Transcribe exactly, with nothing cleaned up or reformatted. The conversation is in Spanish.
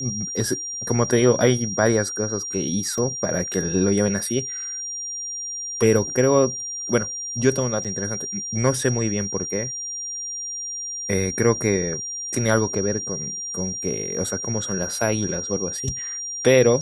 Es, como te digo, hay varias cosas que hizo para que lo llamen así, pero creo, bueno, yo tengo un dato interesante, no sé muy bien por qué, eh, creo que tiene algo que ver con, con que, o sea, cómo son las águilas o algo así, pero